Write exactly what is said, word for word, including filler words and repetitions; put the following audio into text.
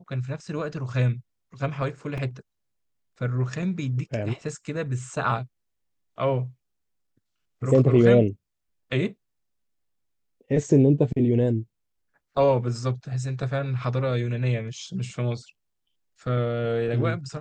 وكان في نفس الوقت رخام، رخام حواليك في كل حته، فالرخام بيديك فاهم. احساس كده بالسقعه. اه. بس رخ... انت في رخام. اليونان، ايه. تحس ان انت في اليونان. اه بالظبط، تحس انت فعلا حضاره يونانيه، مش مش في مصر. فالاجواء امم. بصراحه